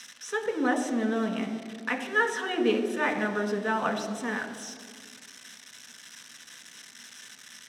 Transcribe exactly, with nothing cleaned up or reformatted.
Something less than a million. I cannot tell you the exact numbers of dollars and cents.